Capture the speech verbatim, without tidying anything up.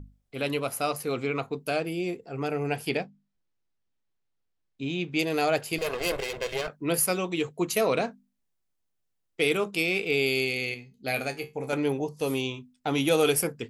El año pasado se volvieron a juntar y armaron una gira y vienen ahora a Chile en noviembre. Y en realidad no es algo que yo escuche ahora, pero que eh, la verdad que es por darme un gusto a mi, a mi yo adolescente.